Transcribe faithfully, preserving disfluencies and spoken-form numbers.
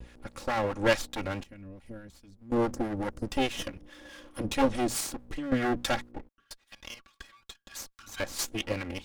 a cloud rested on General Harris's military reputation until his superior tactics enabled him to dispossess the enemy.